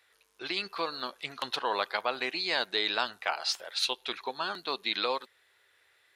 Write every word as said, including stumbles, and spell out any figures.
Lincoln incontrò la cavalleria dei Lancaster sotto il comando di Lord